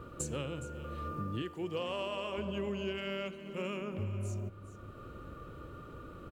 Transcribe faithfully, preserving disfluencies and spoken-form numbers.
Никуда не уехать.